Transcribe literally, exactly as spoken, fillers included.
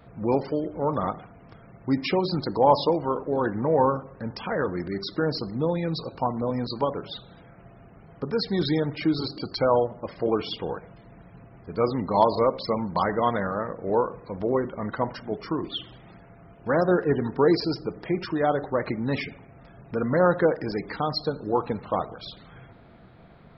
willful or not, we've chosen to gloss over or ignore entirely the experience of millions upon millions of others. But this museum chooses to tell a fuller story. It doesn't gauze up some bygone era or avoid uncomfortable truths. Rather, it embraces the patriotic recognition that America is a constant work in progress,